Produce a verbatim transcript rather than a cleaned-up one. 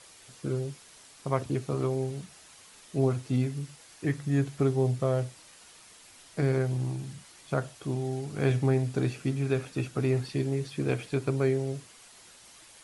Se- Estava aqui a fazer um, um artigo. Eu queria te perguntar, ehm, já que tu és mãe de três filhos, deves ter experiência nisso e deves ter também um,